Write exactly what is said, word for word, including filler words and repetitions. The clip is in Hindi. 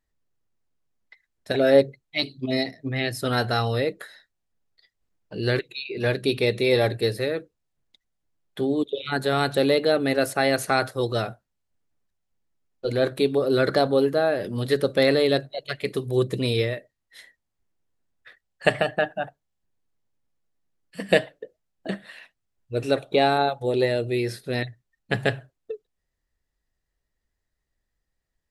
चलो एक एक मैं मैं सुनाता हूँ एक। लड़की लड़की कहती है लड़के से, तू जहाँ जहाँ चलेगा मेरा साया साथ होगा। तो लड़की बो, लड़का बोलता है, मुझे तो पहले ही लगता था कि तू भूतनी है। मतलब क्या बोले अभी इसमें।